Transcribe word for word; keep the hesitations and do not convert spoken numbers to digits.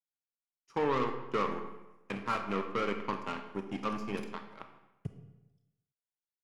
Toro dove and had no further contact with the unseen attacker.